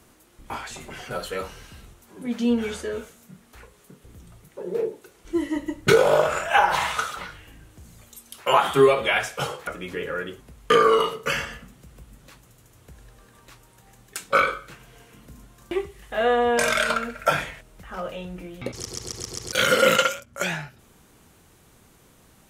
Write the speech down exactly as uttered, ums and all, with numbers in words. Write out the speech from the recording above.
Oh shit, that was fail. Redeem yourself. Oh, I threw up, guys. Have to be great already. Uh, how angry.